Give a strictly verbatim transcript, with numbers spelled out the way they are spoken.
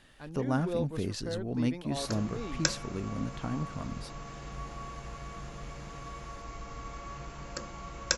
The laughing faces will make you slumber peacefully when the time comes.